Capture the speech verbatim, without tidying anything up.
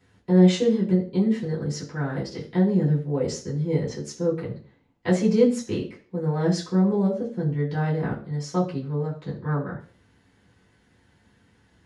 and I should have been infinitely surprised if any other voice than his had spoken, as he did speak when the last grumble of the thunder died out in a sulky, reluctant murmur.